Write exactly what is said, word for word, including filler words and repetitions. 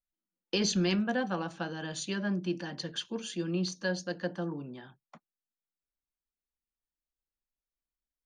És membre de la Federació d'Entitats Excursionistes de Catalunya.